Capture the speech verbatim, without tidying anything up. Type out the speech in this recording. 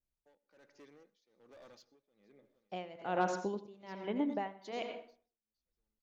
O karakterini şey, orada Aras Bulut oynuyor değil mi? Evet, Aras Bulut İynemli'nin bence